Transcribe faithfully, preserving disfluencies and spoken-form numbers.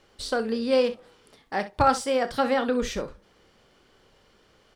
sanglier a passé à travers l'eau chaude.